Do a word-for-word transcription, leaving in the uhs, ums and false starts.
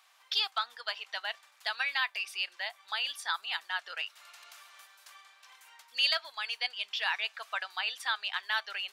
முக்கிய பங்கு வகித்தவர் தமிழ்நாட்டை சேர்ந்த மயில்சாமி அண்ணாதுரை. நிலவு மனிதன் என்று அழைக்கப்படும் மயில்சாமி அண்ணாதுரையின்